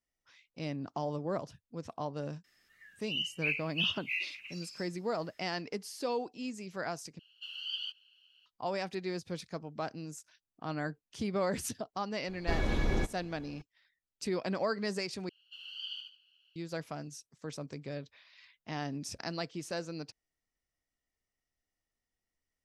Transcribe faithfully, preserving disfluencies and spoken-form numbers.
in all the world with all the things that are going on in this crazy world. And it's so easy for us to, all we have to do is push a couple buttons on our keyboards on the internet to send money to an organization. We use our funds for something good. And, and like he says in the